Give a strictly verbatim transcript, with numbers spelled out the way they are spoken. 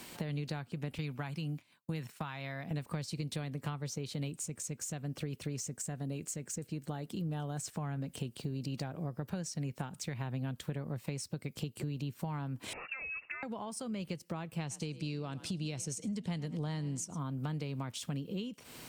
their new documentary, Writing with Fire. And of course, you can join the conversation, eight six six, seven three three, six seven eight six. If you'd like, email us, forum at k q e d dot org, or post any thoughts you're having on Twitter or Facebook at K Q E D Forum. It will also make its broadcast debut on P B S's Independent Lens on Monday, March twenty-eighth.